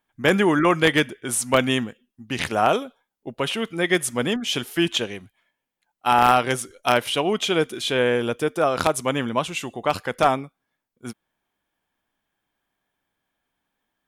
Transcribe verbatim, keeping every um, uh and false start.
מנדי הוא לא נגד זמנים בכלל, הוא פשוט נגד זמנים של פיצ'רים. הרז... האפשרות של... של לתת הערכת זמנים למשהו שהוא כל כך קטן,